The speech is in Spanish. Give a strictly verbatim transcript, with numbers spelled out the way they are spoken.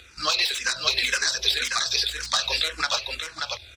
No hay necesidad, no hay necesidad de hacer terceridades, de ser para encontrar una, para encontrar una